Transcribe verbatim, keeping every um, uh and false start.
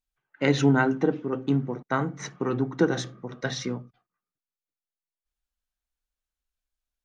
És un altre important producte d'exportació.